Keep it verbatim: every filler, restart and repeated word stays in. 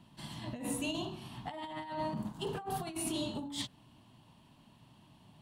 assim, um, e pronto, foi assim o que